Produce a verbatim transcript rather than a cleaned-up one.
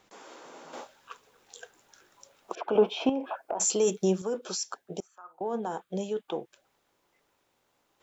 включи последний выпуск бесогона на ютуб